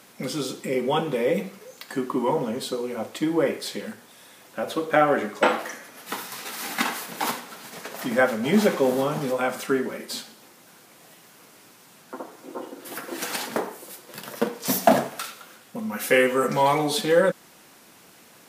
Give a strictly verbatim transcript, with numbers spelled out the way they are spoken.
This is a one day cuckoo only, so we have two weights here. That's what powers your clock. If you have a musical one, you'll have three weights. One of my favorite models here.